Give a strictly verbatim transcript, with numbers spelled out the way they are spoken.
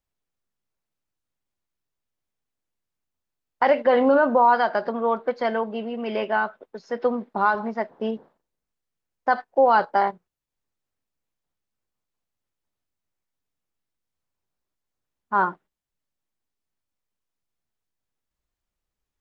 अरे गर्मियों में बहुत आता, तुम रोड पे चलोगी भी मिलेगा, उससे तुम भाग नहीं सकती। सबको आता है। हाँ।